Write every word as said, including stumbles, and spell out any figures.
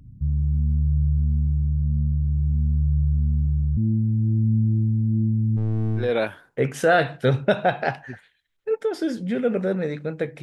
Era. Exacto. Entonces yo la verdad me di cuenta